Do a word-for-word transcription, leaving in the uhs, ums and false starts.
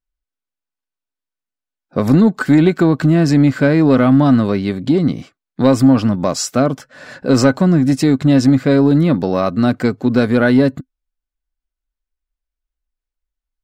Внук великого князя Михаила Романова Евгений, возможно, бастард, законных детей у князя Михаила не было, однако куда вероятнее,